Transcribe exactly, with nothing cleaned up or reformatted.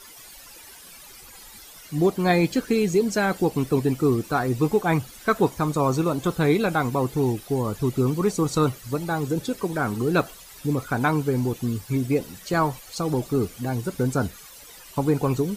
Một ngày trước khi diễn ra cuộc tổng tuyển cử tại Vương quốc Anh, các cuộc thăm dò dư luận cho thấy là đảng bảo thủ của Thủ tướng Boris Johnson vẫn đang dẫn trước công đảng đối lập, nhưng mà khả năng về một nghị viện treo sau bầu cử đang rất lớn dần. Phóng viên Quang Dũng